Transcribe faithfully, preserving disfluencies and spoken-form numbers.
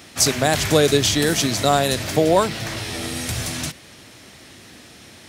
In match play this year, she's nine and four.